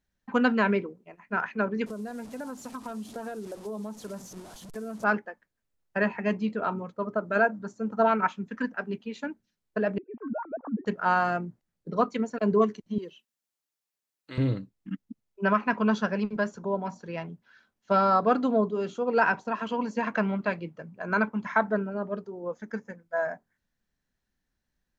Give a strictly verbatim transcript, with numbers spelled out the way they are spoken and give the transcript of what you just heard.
كنا بنعمله، يعني إحنا إحنا already كنا بنعمل كده، بس إحنا كنا بنشتغل جوّه مصر بس، عشان كده أنا سألتك، هل الحاجات دي تبقى مرتبطة ببلد؟ بس أنت طبعًا عشان فكرة application فالapplication بتبقى بتغطي مثلًا دول كتير. إمم. إنما إحنا كنا شغالين بس جوّه مصر يعني، فبرضه موضوع الشغل لأ، بصراحة شغل السياحة كان ممتع جدًا، لإن أنا كنت حابة إن أنا برضه فكرة ال